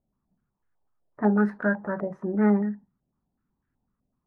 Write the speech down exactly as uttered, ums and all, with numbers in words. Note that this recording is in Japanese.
楽しかったですね。